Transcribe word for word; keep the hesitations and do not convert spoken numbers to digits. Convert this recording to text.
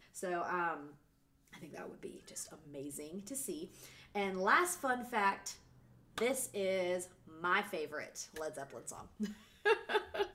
So um, I think that would be just amazing to see. And last fun fact, this is my favorite Led Zeppelin song.